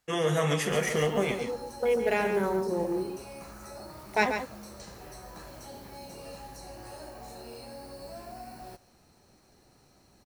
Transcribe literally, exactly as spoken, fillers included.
Não, realmente eu acho que eu não conheço. Não vou lembrar não o nome. Tá.